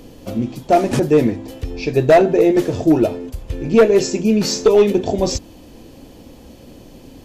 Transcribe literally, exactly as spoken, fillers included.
מכיתה מקדמת, שגדל בעמק החולה, הגיע להישגים היסטוריים בתחום הספורט.